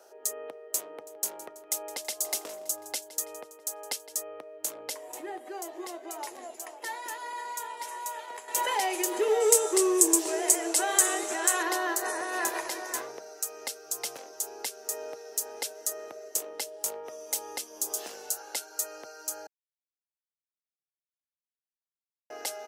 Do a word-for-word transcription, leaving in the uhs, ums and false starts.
Let's go, Papa. Begging to whoever God.